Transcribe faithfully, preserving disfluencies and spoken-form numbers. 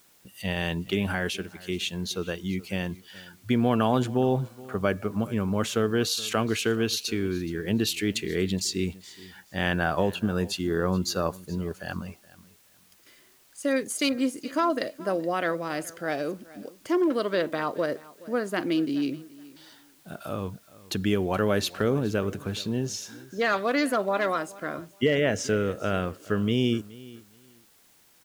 and getting higher certifications so that you can be more knowledgeable, provide you know more service, stronger service to your industry, to your agency, and uh, ultimately to your own self and your family. So, Steve, you, you called it the WaterWise Pro. Tell me a little bit about what what does that mean to you? Uh, oh, to be a WaterWise Pro? Is that what the question is? Yeah. What is a WaterWise Pro? Yeah, yeah. So, uh, for me,